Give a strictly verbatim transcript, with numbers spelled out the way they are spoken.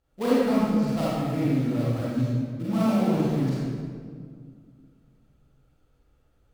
When it comes to stop behaving, love, I mean, we might always